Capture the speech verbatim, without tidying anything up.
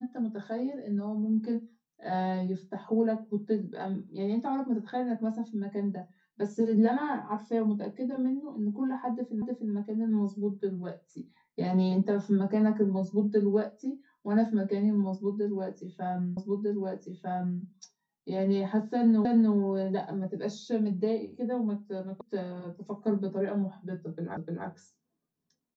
أنت متخيّل إن هو ممكن آآ يفتحوا لك وتبقى م يعني أنت عمرك ما تتخيّل إنك مثلًا في المكان ده، بس اللي أنا عارفاه ومتأكدة منّه إن كل حد في ال في المكان المضبوط دلوقتي، يعني أنت في مكانك المضبوط دلوقتي وأنا في مكاني المضبوط دلوقتي، فآمم مضبوط دلوقتي فآمم يعني حاسة إنه إنه لأ، ما تبقاش متضايق كده وما ت ما ت تفكّر بطريقة مُحبطة بالع بالعكس.